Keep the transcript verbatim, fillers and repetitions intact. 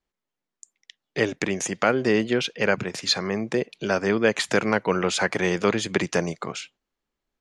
El principal de ellos era precisamente la deuda externa con los acreedores británicos.